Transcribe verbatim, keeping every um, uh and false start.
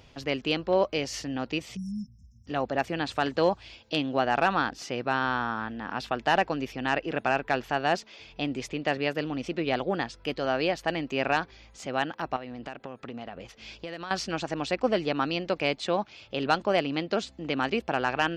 Del tiempo es noticia. La operación asfalto en Guadarrama. Se van a asfaltar, acondicionar y reparar calzadas en distintas vías del municipio y algunas que todavía están en tierra se van a pavimentar por primera vez. Y además nos hacemos eco del llamamiento que ha hecho el Banco de Alimentos de Madrid para la gran